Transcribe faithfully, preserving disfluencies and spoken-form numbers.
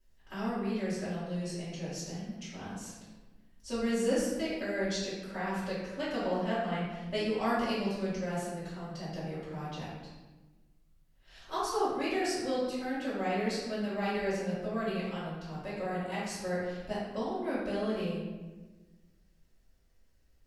Our reader is going to lose interest and trust. So resist the urge to craft a clickable headline that you aren't able to address in the content of your project. Also, readers will turn to writers when the writer is an authority on a topic or an expert, but vulnerability